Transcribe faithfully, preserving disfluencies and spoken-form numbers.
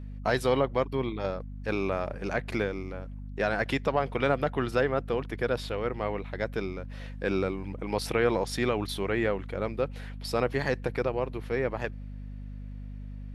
عايز اقول لك برضو ال ال الاكل ال يعني اكيد طبعا كلنا بناكل زي ما انت قلت كده الشاورما والحاجات ال ال المصريه الاصيله والسوريه والكلام ده. بس انا في حته كده برضو فيا بحب